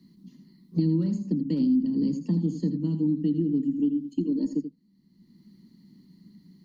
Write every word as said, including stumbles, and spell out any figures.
Nel West Bengal è stato osservato un periodo riproduttivo da